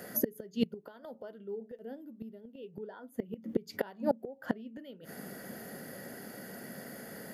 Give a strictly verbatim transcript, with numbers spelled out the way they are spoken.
से सजी दुकानों पर लोग रंग बिरंगे गुलाल सहित पिचकारियों को खरीदने में